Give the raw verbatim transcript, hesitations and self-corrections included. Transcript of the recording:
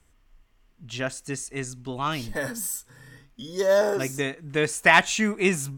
Justice is blind. Yes. Yes. Like the, the statue is